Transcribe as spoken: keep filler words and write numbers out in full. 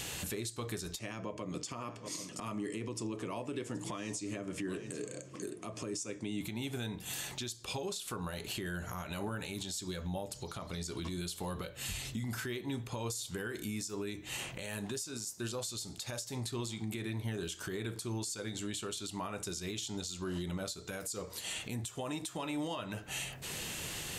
Facebook is a tab up on the top. Um, you're able to look at all the different clients you have. If you're a, a place like me, you can even just post from right here. Uh, now we're an agency. We have multiple companies that we do this for, but you can create new posts very easily. And this is, there's also some testing tools you can get in here. There's creative tools, settings, resources, monetization. This is where you're going to mess with that. So in twenty twenty-one,